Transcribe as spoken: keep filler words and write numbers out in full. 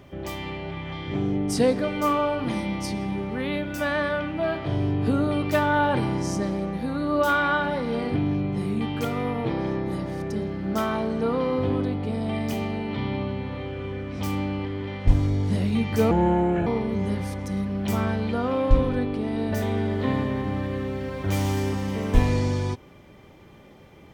Take a moment to remember who God is and who I am. There you go, lifting my load again. There you go, lifting my load again.